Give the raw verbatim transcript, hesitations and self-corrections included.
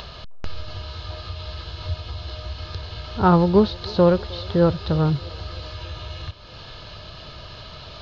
август сорок четвертого